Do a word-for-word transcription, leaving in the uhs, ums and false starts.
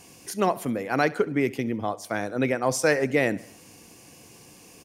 It's not for me, and I couldn't be a Kingdom Hearts fan. And again, I'll say it again.